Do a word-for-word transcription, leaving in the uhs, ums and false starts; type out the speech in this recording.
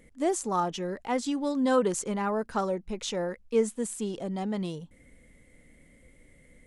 This lodger, as you will notice in our colored picture, is the sea anemone.